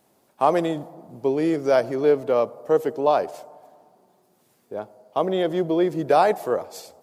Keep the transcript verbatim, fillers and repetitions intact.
How many believe that he lived a perfect life? Yeah. How many of you believe he died for us?